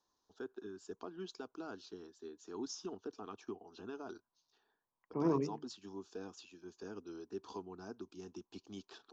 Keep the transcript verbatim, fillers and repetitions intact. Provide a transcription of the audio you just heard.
En fait, euh, c'est pas juste la plage, c'est c'est- c'est aussi en fait la nature en général. Oui, Par oui. exemple, si je veux faire, si je veux faire de- des promenades ou bien des pique-niques